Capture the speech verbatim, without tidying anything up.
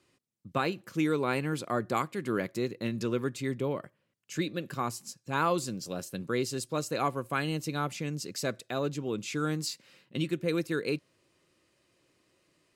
Bite Clear liners are doctor-directed and delivered to your door. Treatment costs thousands less than braces, plus they offer financing options, accept eligible insurance, and you could pay with your H-